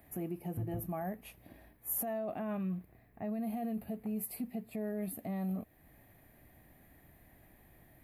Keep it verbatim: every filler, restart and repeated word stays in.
because it is March. So um, I went ahead and put these two pictures and